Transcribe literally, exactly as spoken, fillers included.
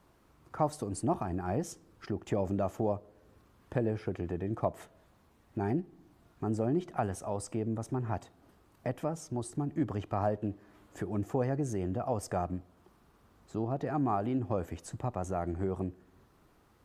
»Kaufst du uns noch ein Eis?« schlug Thjörven davor. Pelle schüttelte den Kopf. »Nein, man soll nicht alles ausgeben, was man hat. Etwas muss man übrig behalten für unvorhergesehene Ausgaben.« So hatte er Marlin häufig zu Papa sagen hören.